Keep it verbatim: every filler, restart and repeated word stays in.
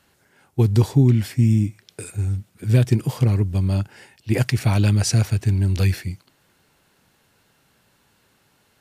والدخول في ذات أخرى ربما لأقف على مسافة من ضيفي.